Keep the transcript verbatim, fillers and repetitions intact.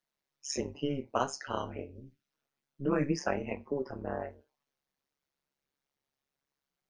สิ่งที่ปาสคาลเห็น ด้วยวิสัยแห่งผู้ทำนาย